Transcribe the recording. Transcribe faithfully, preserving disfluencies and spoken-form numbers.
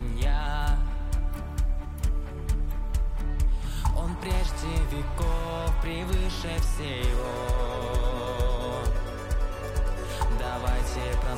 Я. Он прежде веков, превыше всего. Давайте